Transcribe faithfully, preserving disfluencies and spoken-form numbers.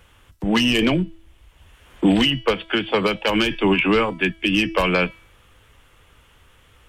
Oui et non. Oui, parce que ça va permettre aux joueurs d'être payés par la